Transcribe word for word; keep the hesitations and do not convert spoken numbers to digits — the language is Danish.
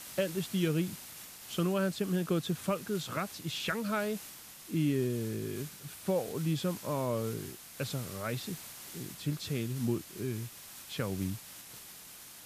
alt det stigeri. Så nu er han simpelthen gået til folkets ret i Shanghai i, øh, for ligesom at øh, altså rejse øh, tiltale mod øh, Xiaomi.